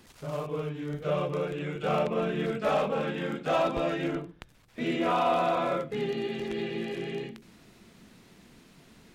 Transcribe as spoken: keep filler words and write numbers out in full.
W W W W W P R B